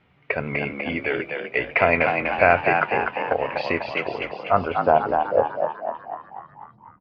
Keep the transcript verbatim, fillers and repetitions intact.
can mean either a kind of pathic or, or shift. Understand that?